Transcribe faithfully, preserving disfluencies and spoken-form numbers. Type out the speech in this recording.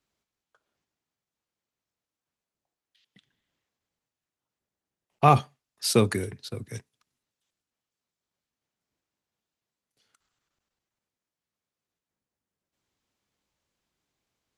Ah, so good, so good.